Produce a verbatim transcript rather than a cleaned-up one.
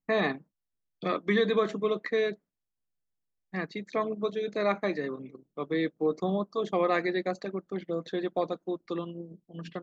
হ্যাঁ, আহ, বিজয় দিবস উপলক্ষে হ্যাঁ চিত্রাঙ্কন প্রতিযোগিতা রাখাই যায় বন্ধু। তবে প্রথমত সবার আগে যে কাজটা করতে হবে সেটা হচ্ছে যে পতাকা উত্তোলন অনুষ্ঠান